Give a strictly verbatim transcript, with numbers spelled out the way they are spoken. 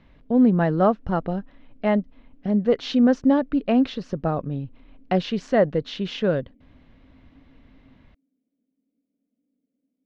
only my love, Papa, and and that she must not be anxious about me, as she said that she should."